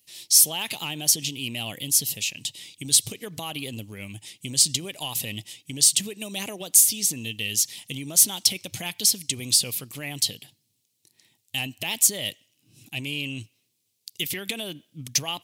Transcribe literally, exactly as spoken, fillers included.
Slack, iMessage, and email are insufficient. You must put your body in the room. You must do it often. You must do it no matter what season it is, and you must not take the practice of doing so for granted. And that's it. I mean, if you're going to drop